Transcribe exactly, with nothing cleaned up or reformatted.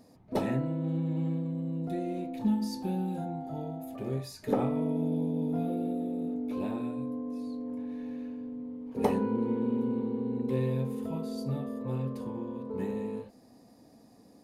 Wenn die Knospe im Hof durchs graue Platz, wenn der Frost noch mal droht,